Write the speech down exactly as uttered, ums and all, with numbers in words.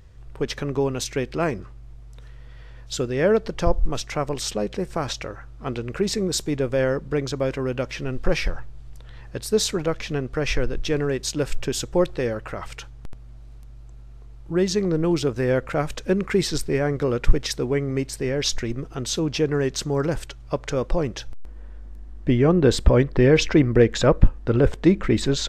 which can go in a straight line. So the air at the top must travel slightly faster, and increasing the speed of air brings about a reduction in pressure. It's this reduction in pressure that generates lift to support the aircraft. Raising the nose of the aircraft increases the angle at which the wing meets the airstream and so generates more lift, up to a point. Beyond this point the airstream breaks up, the lift decreases,